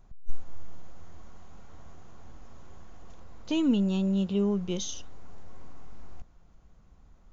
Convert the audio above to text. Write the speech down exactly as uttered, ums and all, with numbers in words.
ты меня не любишь